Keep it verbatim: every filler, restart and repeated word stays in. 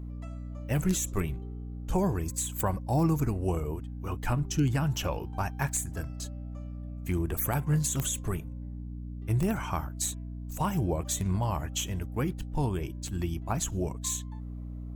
Every spring, tourists from all over the world will come to Yangzhou by accident, feel the fragrance of spring. In their hearts, fireworks in March and the great poet Li Bai's works